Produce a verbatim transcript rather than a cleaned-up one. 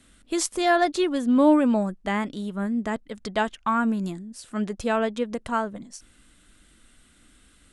His theology was more remote than even that of the Dutch Arminians from the theology of the Calvinists.